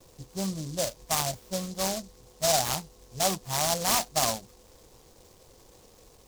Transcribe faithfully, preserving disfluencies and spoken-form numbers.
is dimly lit by a single, bare, low-power light bulb.